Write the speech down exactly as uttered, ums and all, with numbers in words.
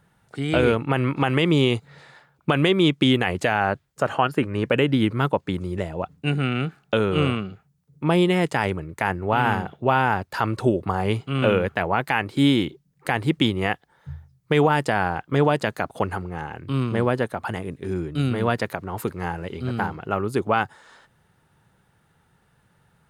เออมันมันไม่มีมันไม่มีปีไหนจะสะท้อนสิ่งนี้ไปได้ดีมากกว่าปีนี้แล้วอ่ะเออไม่แน่ใจเหมือนกันว่าว่าทำถูกไหมเออแต่ว่าการที่การที่ปีนี้ไม่ว่าจะไม่ว่าจะกับคนทำงานไม่ว่าจะกับแผนกอื่นๆไม่ว่าจะกับน้องฝึกงานอะไรเองก็ตามเรารู้สึกว่า